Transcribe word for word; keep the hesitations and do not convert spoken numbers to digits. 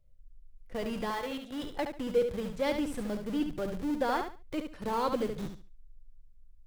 खरीदारें गी हट्टी दे फ्रिज्जै दी समग्गरी बदबूदार ते खराब लग्गी।